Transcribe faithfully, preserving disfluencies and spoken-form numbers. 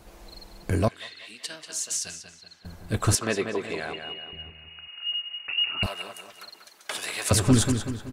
Block Heater? Was ist das denn? Äh, Kosmetik, okay, ja. Was Cooles, Cooles, Cooles.